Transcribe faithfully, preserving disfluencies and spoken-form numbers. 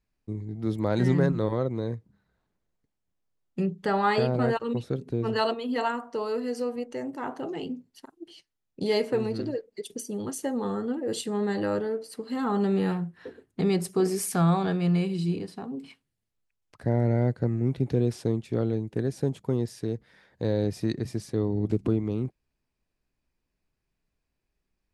Dos males o É. menor, né? Então aí quando Caraca, ela com me, quando certeza. ela me relatou, eu resolvi tentar também, sabe? E aí foi muito Uhum. doido. Porque, tipo assim, uma semana eu tive uma melhora surreal na minha, na minha disposição, na minha energia, sabe? Caraca, muito interessante. Olha, interessante conhecer eh, esse, esse seu depoimento.